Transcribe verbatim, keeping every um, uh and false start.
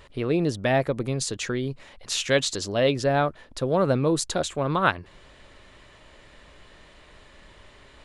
He leaned his back up against a tree and stretched his legs out till one of them most touched one of mine.